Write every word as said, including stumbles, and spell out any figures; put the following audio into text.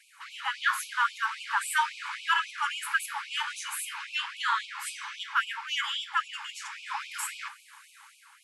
Caminhos para a aplicação para motoristas com menos de cinquenta anos e para o direito a limite de pontos.